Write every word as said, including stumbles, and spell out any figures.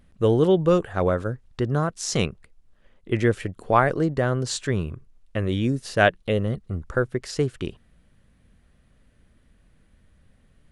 The little boat, however, did not sink. It drifted quietly down the stream, and the youth sat in it in perfect safety.